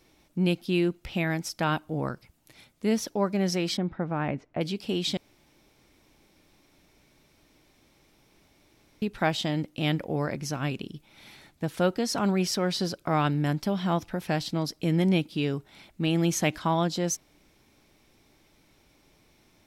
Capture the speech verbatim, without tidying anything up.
N I C U Parents dot org. This organization provides education, depression, and or anxiety. The focus on resources are on mental health professionals in the N I C U, mainly psychologists,